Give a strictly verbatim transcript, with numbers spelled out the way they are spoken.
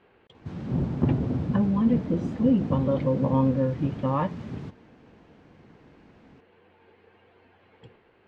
I wanted to sleep a little longer, he thought.